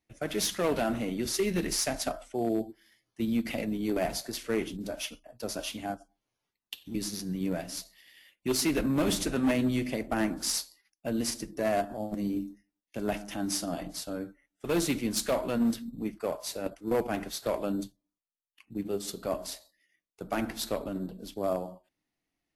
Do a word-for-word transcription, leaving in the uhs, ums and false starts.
If I just scroll down here, you'll see that it's set up for the U K and the U S, because FreeAgent actually, does actually have users in the U S. You'll see that most of the main U K banks are listed there on the, the left-hand side. So for those of you in Scotland, we've got uh, the Royal Bank of Scotland. We've also got the Bank of Scotland as well.